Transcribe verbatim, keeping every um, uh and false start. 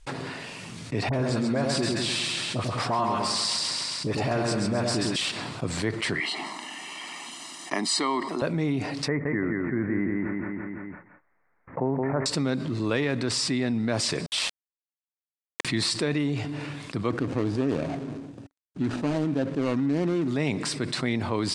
It has a message of promise. It has a message of victory. And so let me take you to the Old Testament Laodicean message. If you study the book of Hosea, you find that there are many links between Hosea